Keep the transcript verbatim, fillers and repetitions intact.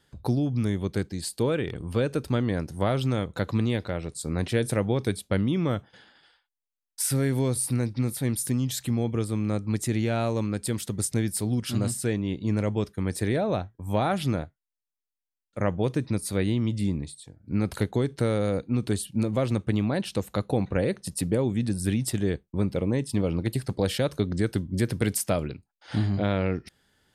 клубной вот этой истории, в этот момент важно, как мне кажется, начать работать помимо своего, над, над своим сценическим образом, над материалом, над тем, чтобы становиться лучше mm-hmm. на сцене и наработкой материала. Важно работать над своей медийностью, над какой-то... Ну, то есть важно понимать, что в каком проекте тебя увидят зрители в интернете, неважно, на каких-то площадках, где ты, где ты представлен. Mm-hmm.